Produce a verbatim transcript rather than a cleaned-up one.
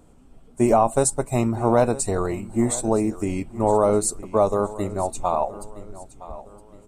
The office became hereditary, usually the Noro's brother female child.